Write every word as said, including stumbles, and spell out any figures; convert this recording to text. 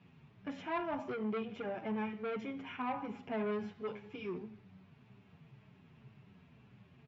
A child was in danger, and I imagined how his parents would feel.